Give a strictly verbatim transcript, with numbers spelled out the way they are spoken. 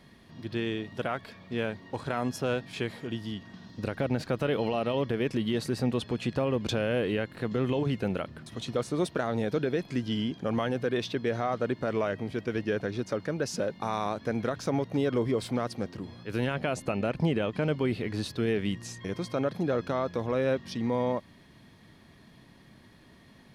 kdy drak je ochránce všech lidí. Draka dneska tady ovládalo devět lidí, jestli jsem to spočítal dobře. Jak byl dlouhý ten drak? Spočítal jste to správně, je to devět lidí. Normálně tady ještě běhá tady perla, jak můžete vidět, takže celkem deset. A ten drak samotný je dlouhý osmnáct metrů. Je to nějaká standardní délka nebo jich existuje víc? Je to standardní délka, tohle je přímo